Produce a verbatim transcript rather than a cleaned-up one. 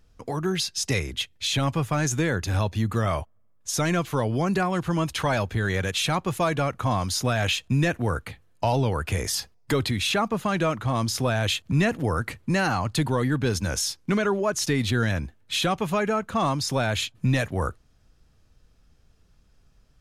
Orders, Stage. Shopify's there to help you grow. Sign up for a one dollar per month trial period at shopify.com slash network, all lowercase. Go to shopify.com slash network now to grow your business, no matter what stage you're in. Shopify.com slash network.